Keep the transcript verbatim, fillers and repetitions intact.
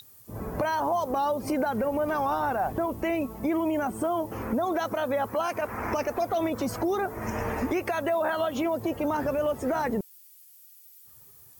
Para roubar o cidadão Manauara. Não tem iluminação, não dá para ver a placa, placa totalmente escura. E cadê o reloginho aqui que marca a velocidade?